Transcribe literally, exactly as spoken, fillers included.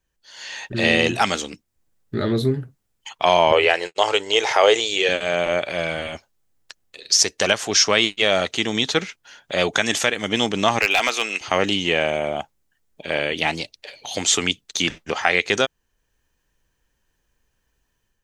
آه، مم. الامازون. الامازون. اه يعني نهر النيل حوالي آه، آه، ستة آلاف وشوية كيلو متر. آه، وكان الفرق ما بينه وبين نهر الأمازون حوالي آه، آه، يعني خمسمائة كيلو حاجة كده.